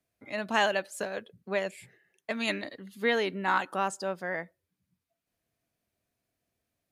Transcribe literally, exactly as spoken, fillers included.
in a pilot episode with, I mean, really not glossed over